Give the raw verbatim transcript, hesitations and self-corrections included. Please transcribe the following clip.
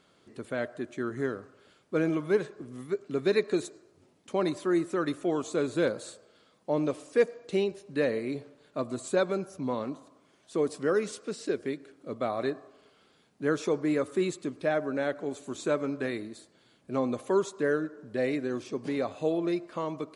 the fact that you're here. But in Levit- Leviticus twenty-three thirty-four says this, on the fifteenth day of the seventh month, so it's very specific about it, there shall be a feast of tabernacles for seven days. And on the first day there shall be a holy convocation